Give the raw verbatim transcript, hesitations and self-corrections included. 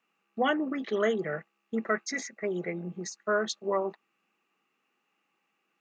One week later, he participated in his first World